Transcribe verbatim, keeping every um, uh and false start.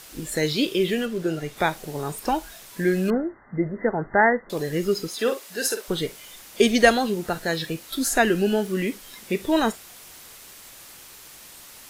il s'agit, et je ne vous donnerai pas pour l'instant, le nom des différentes pages sur les réseaux sociaux de ce projet. Évidemment, je vous partagerai tout ça le moment voulu, mais pour l'instant,